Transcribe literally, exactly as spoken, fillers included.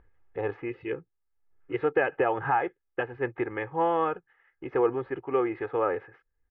ejercicio, y eso te, da- te da un hype, te hace sentir mejor, y se vuelve un círculo vicioso a veces.